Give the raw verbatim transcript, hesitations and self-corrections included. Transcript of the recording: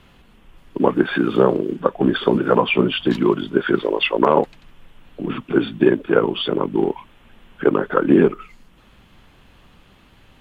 uma decisão da Comissão de Relações Exteriores e Defesa Nacional, cujo presidente é o senador Renan Calheiros,